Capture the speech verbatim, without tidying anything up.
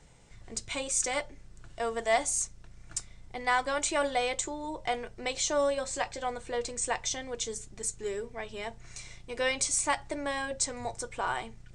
and paste it over this. And now go into your layer tool and make sure you're selected on the floating selection, which is this blue right here. You're going to set the mode to multiply.